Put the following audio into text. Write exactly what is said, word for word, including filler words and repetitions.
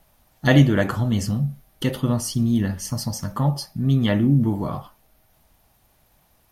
Allée de la Grand-Maison, quatre-vingt-six mille cinq cent cinquante Mignaloux-Beauvoir